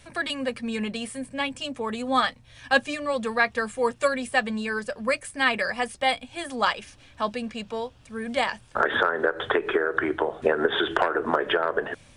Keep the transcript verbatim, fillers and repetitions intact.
comforting the community since nineteen forty-one. A funeral director for thirty-seven years, Rick Snyder has spent his life helping people through death. I signed up to take care of people, and this is part of my job. And